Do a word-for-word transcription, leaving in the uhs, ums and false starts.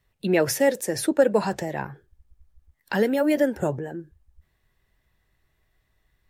i miał serce superbohatera. Ale miał jeden problem.